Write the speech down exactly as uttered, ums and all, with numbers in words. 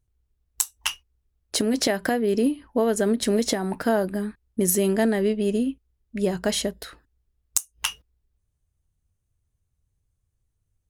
kimwe kya kabiri wabazamu kimwe kya mukaaga nizingana bibiri bya kashatu.